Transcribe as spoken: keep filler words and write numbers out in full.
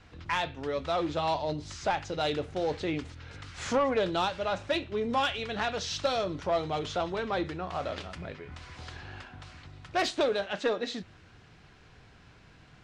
Abriel. Those are on Saturday the fourteenth through the night, but I think we might even have a Stern promo somewhere. Maybe not, I don't know, maybe. Let's do that. I tell you what, this is